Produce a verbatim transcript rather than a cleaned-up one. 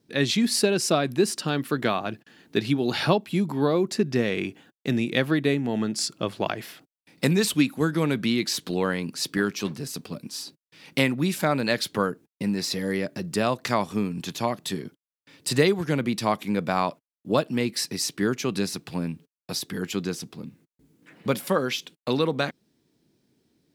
as you set aside this time for God, that He will help you grow today in the everyday moments of life. And this week, we're going to be exploring spiritual disciplines. And we found an expert in this area, Adele Calhoun, to talk to. Today, we're going to be talking about what makes a spiritual discipline a spiritual discipline. But first, a little back.